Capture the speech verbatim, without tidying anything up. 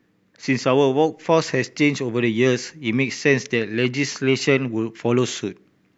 since our workforce has changed over the years it makes sense that legislation would follow suit